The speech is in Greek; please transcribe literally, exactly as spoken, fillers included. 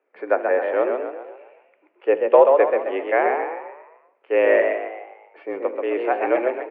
εξήντα θέσεων και τότε βγήκα και συνειδητοποίησα, ενώ